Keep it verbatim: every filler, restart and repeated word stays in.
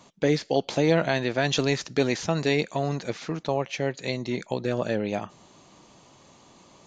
Baseball player and evangelist Billy Sunday owned a fruit orchard in the Odell area.